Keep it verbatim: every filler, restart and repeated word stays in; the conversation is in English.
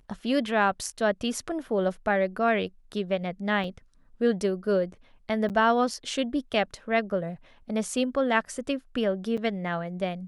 A few drops to a teaspoonful of paregoric given at night will do good, and the bowels should be kept regular, and a simple laxative pill given now and then.